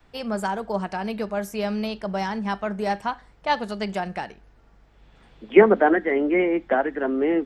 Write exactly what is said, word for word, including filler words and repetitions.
मज़ारों को हटाने के ऊपर सीएम ने एक बयान यहाँ पर दिया था, क्या कुछ अधिक जानकारी? जी हाँ, बताना चाहेंगे। एक कार्यक्रम में